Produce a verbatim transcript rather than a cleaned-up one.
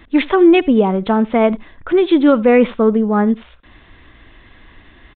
You're so nippy at it, John said. Couldn't you do it very slowly once?